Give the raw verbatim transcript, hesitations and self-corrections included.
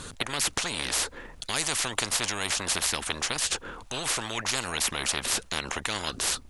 It must please, either from considerations of self-interest or from more generous motives and regards.